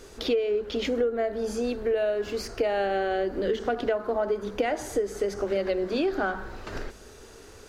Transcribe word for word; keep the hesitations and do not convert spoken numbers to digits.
Qui, est, qui joue l'homme invisible jusqu'à... Je crois qu'il est encore en dédicace, c'est ce qu'on vient de me dire.